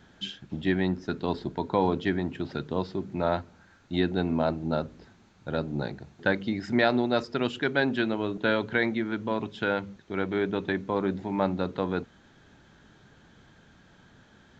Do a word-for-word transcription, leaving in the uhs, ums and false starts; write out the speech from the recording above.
dziewięćset osób, około dziewięćset osób na jeden mandat radnego. Takich zmian u nas troszkę będzie, no bo te okręgi wyborcze, które były do tej pory dwumandatowe,